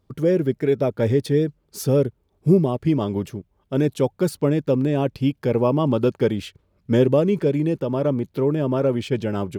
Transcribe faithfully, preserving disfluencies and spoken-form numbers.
Footwear વિક્રેતા કહે છે, સર, હું માફી માંગુ છું અને ચોક્કસપણે તમને આ ઠીક કરવામાં મદદ કરીશ. મહેરબાની કરીને તમારા મિત્રોને અમારા વિશે જણાવજો.